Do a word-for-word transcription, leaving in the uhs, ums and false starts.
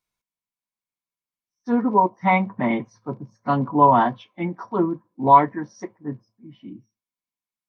Suitable tank mates for the skunk loach include larger cichlid species.